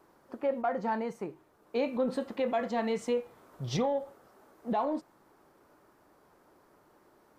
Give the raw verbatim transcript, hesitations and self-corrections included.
के बढ़ जाने से एक गुणसूत्र के बढ़ जाने से जो डाउन